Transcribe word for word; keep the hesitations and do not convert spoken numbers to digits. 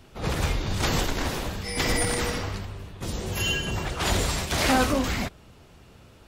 Turbo